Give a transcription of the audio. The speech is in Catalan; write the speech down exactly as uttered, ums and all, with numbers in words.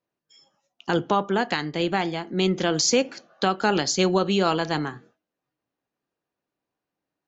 El poble canta i balla mentre el cec toca la seua viola de mà.